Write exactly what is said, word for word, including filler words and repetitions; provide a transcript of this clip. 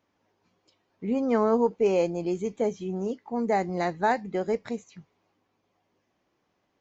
L'Union européenne et les États-Unis condamnent la vague de répression.